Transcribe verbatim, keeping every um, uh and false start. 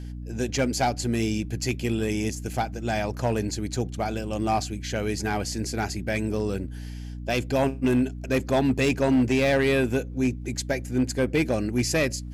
that jumps out to me particularly is the fact that Lael Collins, who we talked about a little on last week's show, is now a Cincinnati Bengal, and they've gone and they've gone big on the area that we expected them to go big on. We said